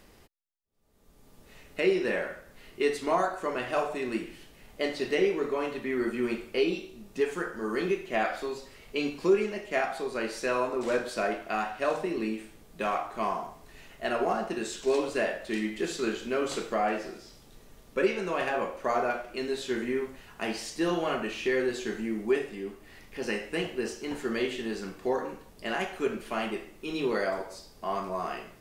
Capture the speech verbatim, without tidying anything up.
Hey there, it's Mark from A Healthy Leaf, and today we're going to be reviewing eight different Moringa capsules, including the capsules I sell on the website a healthy leaf dot com. And I wanted to disclose that to you just so there's no surprises. But even though I have a product in this review, I still wanted to share this review with you because I think this information is important and I couldn't find it anywhere else online.